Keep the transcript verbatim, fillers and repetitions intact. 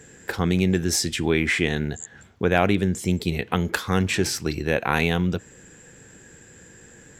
coming into the situation without even thinking it unconsciously that I am the